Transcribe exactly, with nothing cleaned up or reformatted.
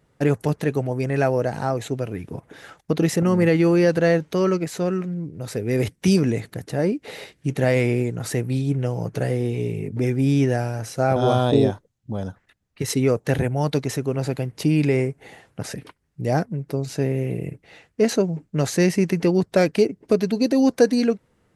varios postres como bien elaborados y súper ricos. Otro dice, no, Mm. mira, yo voy a traer todo lo que son, no sé, bebestibles, ¿cachai? Y trae, no sé, vino, trae bebidas, agua, Ah, jugo, ya. Bueno. qué sé yo, terremoto que se conoce acá en Chile, no sé, ¿ya? Entonces, eso, no sé si te, te gusta, ¿qué, ponte tú, qué te gusta a ti? Lo,